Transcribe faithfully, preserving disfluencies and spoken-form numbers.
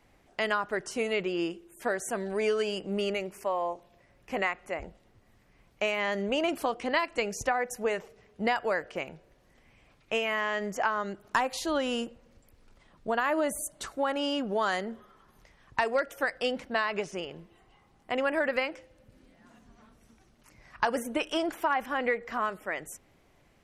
an opportunity for some really meaningful connecting. And meaningful connecting starts with networking. And um, actually, when I was twenty-one, I worked for Inc magazine. Anyone heard of Inc? I was at the Inc five hundred conference.